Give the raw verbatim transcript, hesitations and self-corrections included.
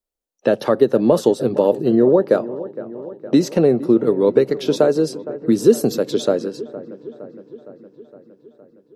that target the muscles involved in your workout. These can include aerobic exercises, resistance exercises,